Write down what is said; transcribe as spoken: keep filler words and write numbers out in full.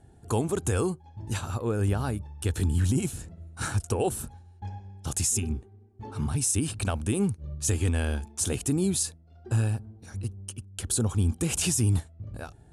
Kom, vertel. Ja, wel ja, ik heb een nieuw lief. Tof. Laat eens zien. Amai, zeg, knap ding. Zeg, een uh, slechte nieuws? Uh, ik, ik heb ze nog niet in het echt gezien. Ja,